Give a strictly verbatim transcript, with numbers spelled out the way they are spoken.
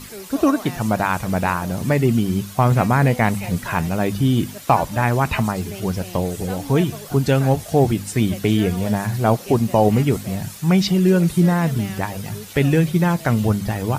ก็ธุรกิจธรรมดาธรรมดาเนอะไม่ได้มีความสามารถในการแข่งขันอะไรที่ตอบได้ว่าทำไมถึงควรจะโตผมบอกเฮ้ยคุณเจองบโควิดสี่ปีอย่างเงี้ยนะแล้วคุณโตไม่หยุดเนี่ยไม่ใช่เรื่องที่น่าดีใจนะเป็นเรื่องที่น่ากังวลใจว่า